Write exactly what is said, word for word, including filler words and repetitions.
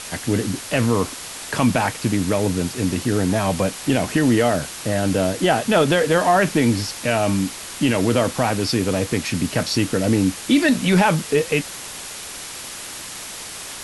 would it ever come back to be relevant in the here and now? But, you know, here we are. And uh, yeah, no, there there are things, um, you know, with our privacy that I think should be kept secret. I mean, even you have it, it